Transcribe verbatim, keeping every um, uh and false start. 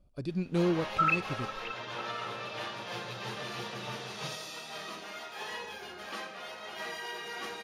I didn't know what to make of it.